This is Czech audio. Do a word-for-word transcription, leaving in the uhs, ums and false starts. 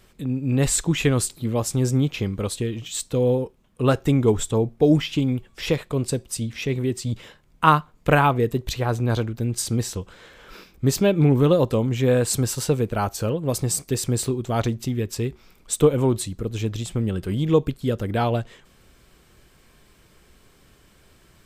neskušeností vlastně s ničím, prostě z toho letting go, z toho pouštění všech koncepcí, všech věcí a právě teď přichází na řadu ten smysl. My jsme mluvili o tom, že smysl se vytrácel, vlastně ty smysl utvářející věci s tou evolucí, protože dřív jsme měli to jídlo, pití a tak dále.